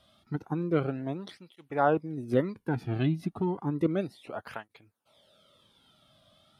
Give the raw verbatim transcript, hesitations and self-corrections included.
mit anderen Menschen zu bleiben, senkt das Risiko, an Demenz zu erkranken.